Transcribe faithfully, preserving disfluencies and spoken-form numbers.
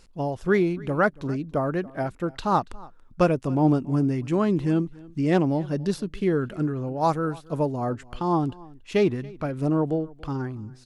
All three directly darted after Top, but at the moment when they joined him, the animal had disappeared under the waters of a large pond, shaded by venerable pines.